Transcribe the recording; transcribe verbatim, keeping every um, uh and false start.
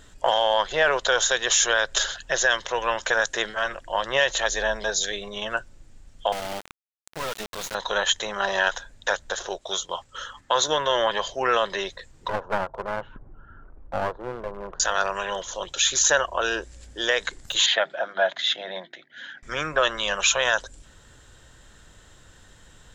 A Járótajos Egyesület ezen program keretében a Nyíregyházi rendezvényén a hulladékgazdálkodás témáját tette fókuszba. Azt gondolom, hogy a hulladék gazdálkodás az mindannyiunk számára nagyon fontos, hiszen a legkisebb embert is érinti. Mindannyian a saját